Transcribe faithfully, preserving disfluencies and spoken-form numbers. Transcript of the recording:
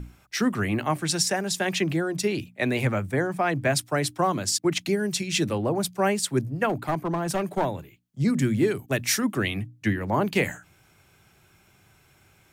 TruGreen offers a satisfaction guarantee, and they have a verified best price promise, which guarantees you the lowest price with no compromise on quality. You do you. Let TruGreen do your lawn care.